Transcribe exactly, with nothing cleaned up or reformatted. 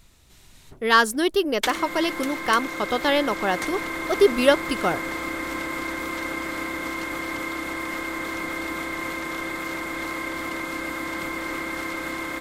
ৰাজনৈতিক নেতাসকলে কোনো কাম সততাৰে নকৰাটো অতি বিৰক্তিকৰ।